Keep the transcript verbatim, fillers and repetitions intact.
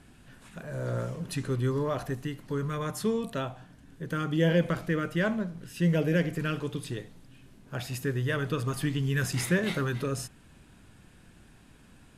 uh, utziko diogo artetik poema batzu, eta eta bigarren parte batean, zien galderak iten ahalko tutzie. Asiste dira, bentoaz batzuekin gina ziste, eta bentoaz